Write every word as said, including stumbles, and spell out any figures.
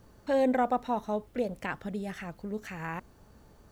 เพิ่นรปภเขาเปลี่ยนกะพอดีอะค่ะคุณลูกค้า